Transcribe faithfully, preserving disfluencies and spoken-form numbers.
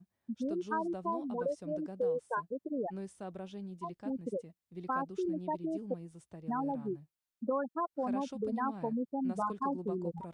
что Джулс давно обо всем догадался, но из соображений деликатности великодушно не бередил мои застарелые раны. Хорошо понимая, насколько глубоко проросла